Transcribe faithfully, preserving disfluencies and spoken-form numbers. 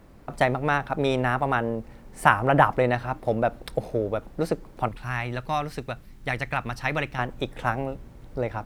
ประทับใจมากๆครับมีน้ำประมาณสามระดับเลยนะครับผมแบบโอ้โหแบบรู้สึกผ่อนคลายแล้วก็รู้สึกแบบอยากจะกลับมาใช้บริการอีกครั้งเลยครับ